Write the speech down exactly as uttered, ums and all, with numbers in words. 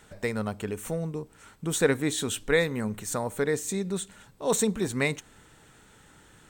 tendo naquele fundo, dos serviços premium que são oferecidos ou simplesmente